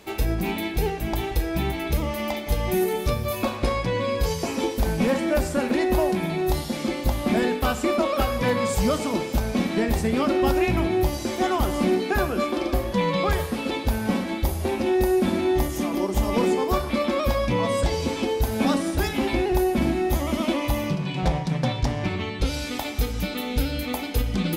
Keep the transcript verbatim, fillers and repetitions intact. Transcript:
Este es el ritmo del pasito tan delicioso del señor padrino. ¿Qué no hace? Oye. Sabor, sabor, sabor. Así, así.